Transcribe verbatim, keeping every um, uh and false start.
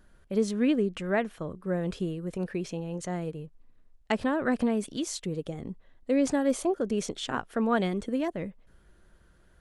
"It is really dreadful," groaned he, with increasing anxiety. "I cannot recognize East Street again. There is not a single decent shop from one end to the other."